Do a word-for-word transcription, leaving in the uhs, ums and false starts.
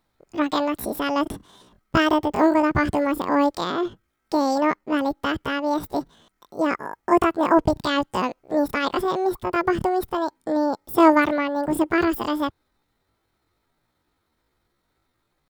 rakennat sisällöt, päätät, että onko tapahtuma se oikea keino välittää tämä viesti ja otat ne opit käyttöön niistä aikaisemmista tapahtumista, niin, niin se on varmaan niin kuin se paras resepti.